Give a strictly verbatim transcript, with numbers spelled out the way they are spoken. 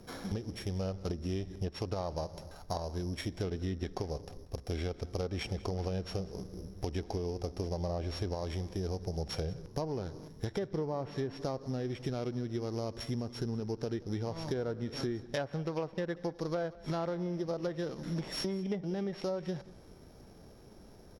My učíme lidi něco dávat a vy učíte lidi děkovat, protože teprve, když někomu za něco poděkuju, tak to znamená, že si vážím ty jeho pomoci. Pavle, jaké pro vás je stát na jevišti Národního divadla a přijímat cenu, nebo tady v Jihlavské radnici? Já jsem to vlastně řekl poprvé v Národním divadle, že bych si nikdy nemyslel, že